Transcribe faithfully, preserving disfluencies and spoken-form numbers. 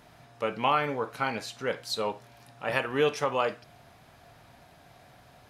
but mine were kind of stripped, so I had real trouble. I